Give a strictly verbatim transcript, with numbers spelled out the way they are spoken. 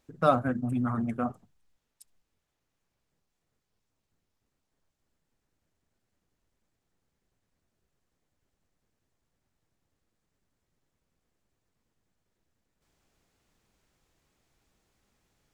कितना है नहीं नहाने का।